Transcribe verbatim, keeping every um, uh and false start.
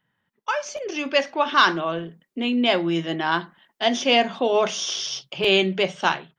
Oes unrhyw beth gwahanol neu newydd yna yn lle'r holl hen bethau?